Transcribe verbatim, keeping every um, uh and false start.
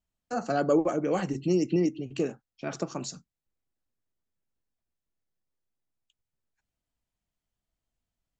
فيبقى واحد اتنين اتنين اتنين كده عشان اختار خمسه.